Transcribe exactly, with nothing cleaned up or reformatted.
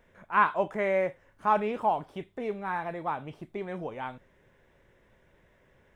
อ่ะโอเคคราวนี้ขอคิดธีมงานกันดีกว่ามีคิดธีมในหัวยัง